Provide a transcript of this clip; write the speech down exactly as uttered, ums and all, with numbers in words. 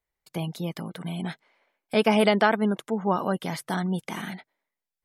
tein kietoutuneena, eikä heidän tarvinnut puhua oikeastaan mitään.